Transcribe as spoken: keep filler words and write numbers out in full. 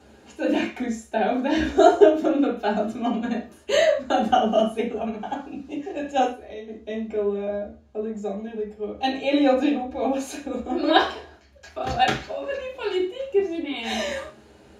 Tad ja küztávdával van bepaald moment, maar dat was helemaal niet. Het was eigenlijk enkel uh, Alexander de Croo. En Elio de Roepen was zo. Maar, wat komen die politiekers ineens?